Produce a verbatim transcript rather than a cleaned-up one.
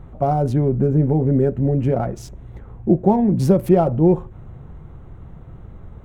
paz e o desenvolvimento mundiais. O quão desafiador